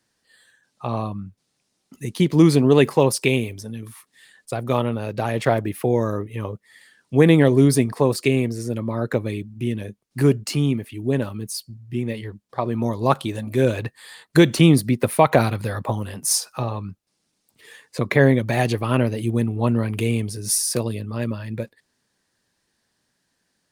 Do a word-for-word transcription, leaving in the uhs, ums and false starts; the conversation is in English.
Um, they keep losing really close games. And if, as I've gone on a diatribe before, you know, winning or losing close games isn't a mark of a being a good team if you win them. It's being that you're probably more lucky than good. Good teams beat the fuck out of their opponents. Um, so carrying a badge of honor that you win one-run games is silly in my mind. But